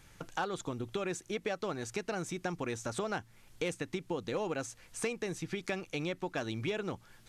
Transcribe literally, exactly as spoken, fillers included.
a los conductores y peatones que transitan por esta zona. Este tipo de obras se intensifican en época de invierno.